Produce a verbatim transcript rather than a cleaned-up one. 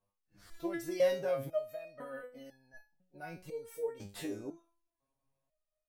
Towards the end of November in nineteen forty-two,